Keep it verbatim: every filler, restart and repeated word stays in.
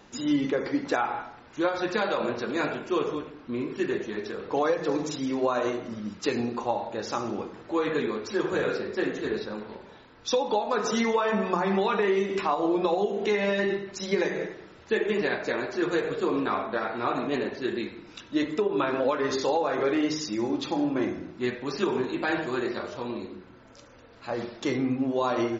智嘅抉擇，主要是教導我們怎麼樣去做出明智的抉擇，過一種智慧而正確嘅生活，過一個有智慧而且正確嘅生活。所講嘅智慧唔係我哋頭腦嘅智力，即係邊講講嘅智慧，不是我們腦的腦裡面的智力，亦都唔係我哋所謂嗰啲小聰明，也不是我們一般所謂的小聰明，係敬畏